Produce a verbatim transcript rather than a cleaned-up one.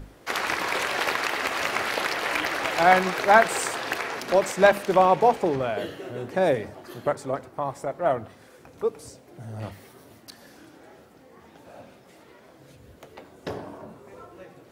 And that's what's left of our bottle there. Okay, so perhaps I'd like to pass that round. Oops. Uh.